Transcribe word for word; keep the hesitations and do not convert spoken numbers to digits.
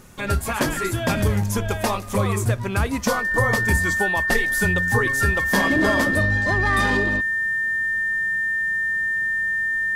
In a taxi, I move to the funk floor. You stepping out, you drunk, bro. This is for my peeps and the freaks in the front row.